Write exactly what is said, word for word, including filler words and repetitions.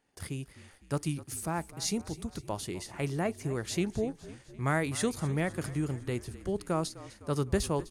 dat die vaak simpel toe te passen is. Hij lijkt heel erg simpel, maar je zult gaan merken gedurende deze podcast dat het best wel